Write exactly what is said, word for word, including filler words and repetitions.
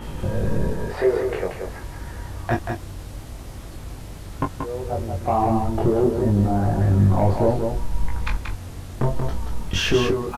생각해요. Bomb killed in, uh, in Oslo. Sure.